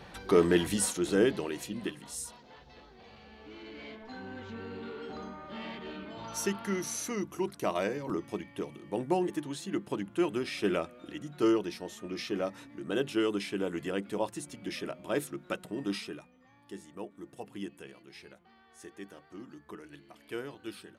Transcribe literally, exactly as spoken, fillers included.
Comme Elvis faisait dans les films d'Elvis. C'est que feu Claude Carrère, le producteur de Bang Bang, était aussi le producteur de Sheila, l'éditeur des chansons de Sheila, le manager de Sheila, le directeur artistique de Sheila, bref, le patron de Sheila. Quasiment le propriétaire de Sheila. C'était un peu le colonel Parker de Sheila.